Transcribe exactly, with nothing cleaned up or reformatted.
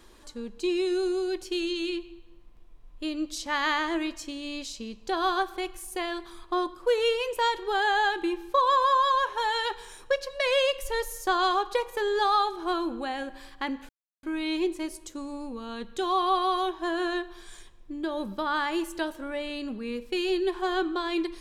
To duty in charity she doth excel all queens that were before her, which makes her subjects love her well, and princes to adore her. No vice doth reign within her mind,